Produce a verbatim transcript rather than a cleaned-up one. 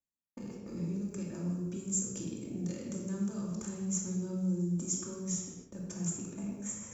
when we look at our bins, okay, the the number of times my mum will dispose the plastic bags